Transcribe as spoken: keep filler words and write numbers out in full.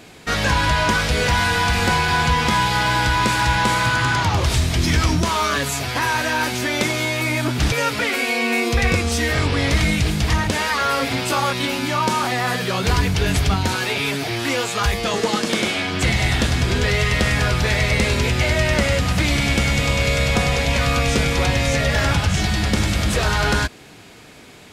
Lifeless body feels like the walking dead, living in fear. Consequences.